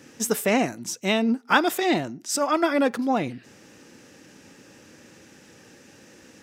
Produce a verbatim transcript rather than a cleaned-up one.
is the fans, and I'm a fan, so I'm not going to complain.